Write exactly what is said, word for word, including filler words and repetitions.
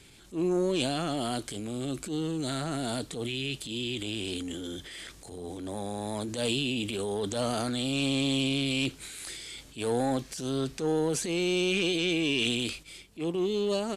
約無垢が取りきれぬこの大量だね。四つとせ夜は